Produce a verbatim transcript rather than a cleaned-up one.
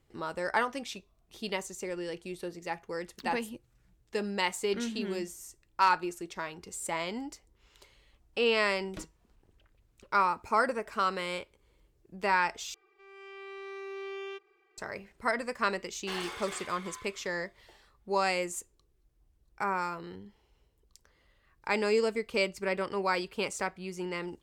mother. I don't think she he necessarily, like, used those exact words, but that's but he, the message mm-hmm. he was obviously trying to send. And uh, part of the comment that she, sorry, part of the comment that she posted on his picture was, um, I know you love your kids, but I don't know why you can't stop using them